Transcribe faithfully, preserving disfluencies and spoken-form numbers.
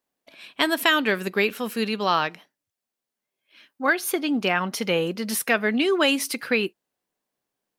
and the founder of the Grateful Foodie blog. We're sitting down today to discover new ways to create